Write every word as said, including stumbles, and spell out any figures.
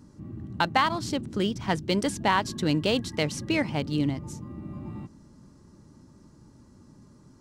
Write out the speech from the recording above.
A battleship fleet has been dispatched to engage their spearhead units.